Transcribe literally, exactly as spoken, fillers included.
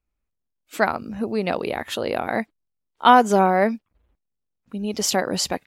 from who we know we actually are, odds are we need to start respecting